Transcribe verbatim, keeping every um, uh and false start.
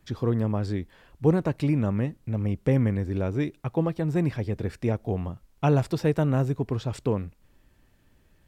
χρόνια μαζί. Μπορεί να τα κλείναμε, να με υπέμενε δηλαδή, ακόμα και αν δεν είχα γιατρευτεί ακόμα. Αλλά αυτό θα ήταν άδικο προς αυτόν.